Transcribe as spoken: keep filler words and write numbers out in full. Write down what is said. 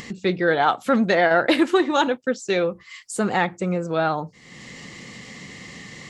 figure it out from there if we want to pursue some acting as well.